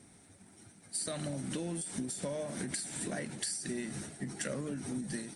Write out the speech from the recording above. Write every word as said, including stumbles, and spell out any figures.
Some of those who saw its flight say it traveled with a